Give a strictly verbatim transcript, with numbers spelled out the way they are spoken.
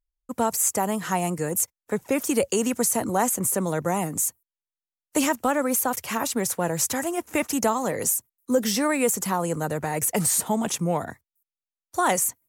Scoop up stunning high-end goods for fifty to eighty percent less than similar brands. They have buttery soft cashmere sweaters starting at fifty dollars, luxurious Italian leather bags, and so much more. Plus,